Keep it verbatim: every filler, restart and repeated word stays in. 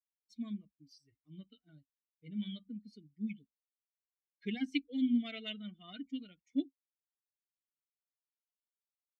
kısmı anlattım size. Anlatı, yani benim anlattığım kısım buydu. Klasik on numaralardan hariç olarak çok